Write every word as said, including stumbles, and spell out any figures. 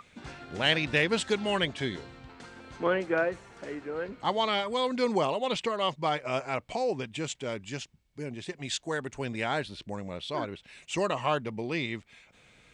Lanny Davis, good morning to you. Morning, guys. How you doing? I want to. Well, I'm doing well. I want to start off by uh, a poll that just uh, just you know, just hit me square between the eyes this morning when I saw it. It was sort of hard to believe.